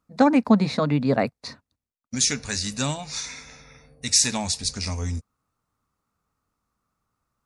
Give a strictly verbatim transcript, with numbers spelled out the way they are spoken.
dans les conditions du direct. Monsieur le Président, Excellence, puisque j'envoie une